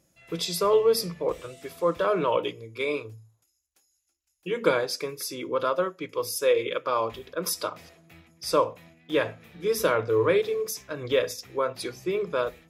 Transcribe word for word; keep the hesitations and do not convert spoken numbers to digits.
which is always important before downloading a game. You guys can see what other people say about it and stuff. So, yeah, these are the ratings, and yes, once you think that